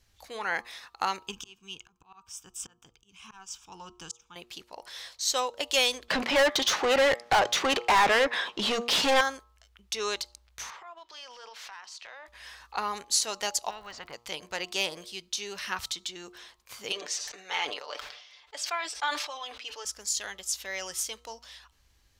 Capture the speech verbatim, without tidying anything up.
corner, um, it gave me a box that said that it has followed those twenty people. So again, compared to Twitter, uh, TweetAdder, you can do it probably a little faster, um, so that's always a good thing. But again, you do have to do things manually. As far as unfollowing people is concerned, it's fairly simple.